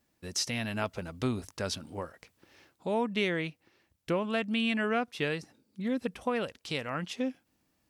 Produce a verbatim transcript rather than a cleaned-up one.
that standing up in a booth doesn't work. Oh, dearie, don't let me interrupt you. You're the toilet kid, aren't you?